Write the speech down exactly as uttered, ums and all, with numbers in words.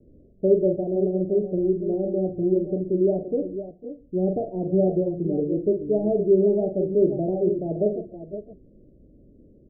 कोई बचाना नाम कोई संगीत नाम या संगीत के लिए आपको यहाँ पर आधे आधे अंक मिलेंगे। तो क्या है, जो होगा सबसे बड़ा उत्पादक